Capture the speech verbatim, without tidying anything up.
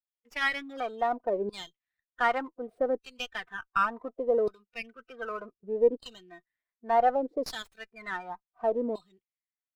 ആചാരങ്ങളെല്ലാം കഴിഞ്ഞാൽ കരം ഉത്സവത്തിന്റെ കഥ ആൺകുട്ടികളോടും പെൺകുട്ടികളോടും വിവരിക്കുമെന്ന് നരവംശ ശാസ്ത്രജ്ഞനായ ഹരിമോഹൻ